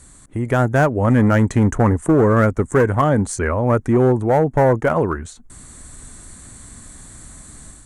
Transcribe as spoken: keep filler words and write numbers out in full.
He got that one in nineteen twenty-four at the Fred Hines sale at the old Walpole Galleries.